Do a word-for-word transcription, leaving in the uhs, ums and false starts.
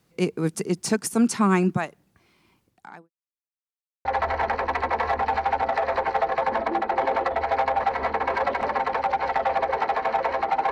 it, it, it took some time, but I...